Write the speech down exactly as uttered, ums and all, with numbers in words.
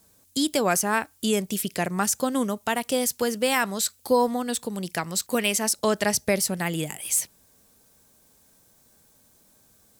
y te vas a identificar más con uno para que después veamos cómo nos comunicamos con esas otras personalidades.